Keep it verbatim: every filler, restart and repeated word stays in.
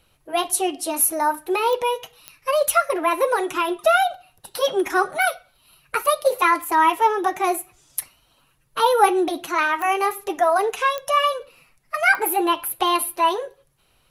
Richard just loved my book, and he took it with him on countdown to keep him company. I think he felt sorry for him because I wouldn't be clever enough to go on countdown, and that was the next best thing.